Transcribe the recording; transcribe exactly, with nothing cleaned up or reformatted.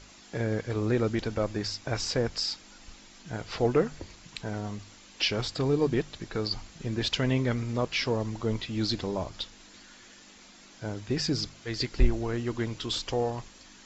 uh, a little bit about this assets uh, folder, um, just a little bit, because in this training I'm not sure I'm going to use it a lot. Uh, this is basically where you're going to store